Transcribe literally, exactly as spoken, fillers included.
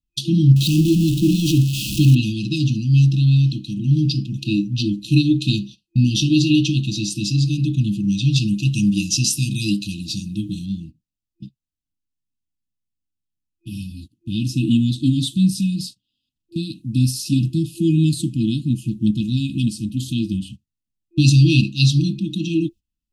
Es como un cambio muy curioso, pero la verdad yo no me he atrevido a tocarlo mucho porque yo creo que no solo es el hecho de que se esté sesgando con información, sino que también se está radicalizando, weón. Eh, parce, y vos, y vos pensás que de cierta forma esto podría meter la, la amistad entre ustedes dos. Pues a ver, es muy poco yo lo